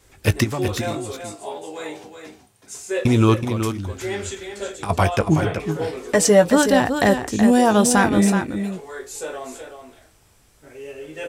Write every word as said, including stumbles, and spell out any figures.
at det var det egentlig noget, noget arbejde der, arbejde der. Altså jeg ved da, at nu har jeg været sammen med min